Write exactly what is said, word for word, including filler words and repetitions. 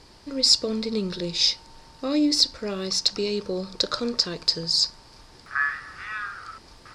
Respond in English. Are you surprised to be able to contact us?